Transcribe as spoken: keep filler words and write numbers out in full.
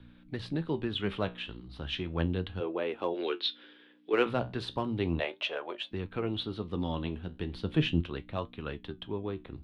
Miss Nickleby's reflections, as she wended her way homewards, were of that desponding nature which the occurrences of the morning had been sufficiently calculated to awaken.